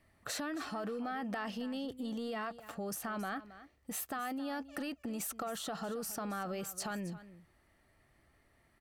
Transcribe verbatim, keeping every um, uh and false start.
क्षणहरूमा दाहिने इलियाक फोसामा स्थानीयकृत निष्कर्षहरू समावेश छन्।